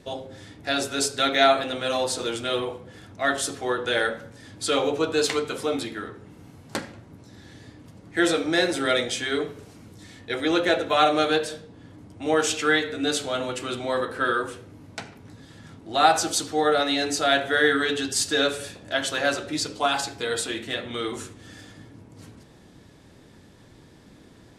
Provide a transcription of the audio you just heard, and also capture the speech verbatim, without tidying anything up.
has this dugout in the middle, so there's no arch support there. So we'll put this with the flimsy group. Here's a men's running shoe. If we look at the bottom of it, more straight than this one, which was more of a curve. Lots of support on the inside, very rigid, stiff. Actually has a piece of plastic there so you can't move.